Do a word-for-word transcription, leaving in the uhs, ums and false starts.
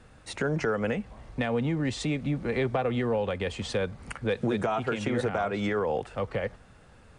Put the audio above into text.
Eastern Germany. Now, when you received, you about a year old, I guess you said that we got her. She was about a year old. Okay.